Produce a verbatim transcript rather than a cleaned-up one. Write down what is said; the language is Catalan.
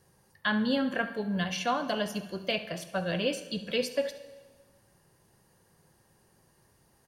A mi em repugna això de les hipoteques, pagarés i préstecs.